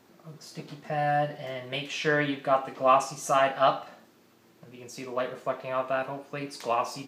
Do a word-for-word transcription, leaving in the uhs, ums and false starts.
sticky pad, and make sure you've got the glossy side up. If you can see the light reflecting off that, hopefully it's glossy.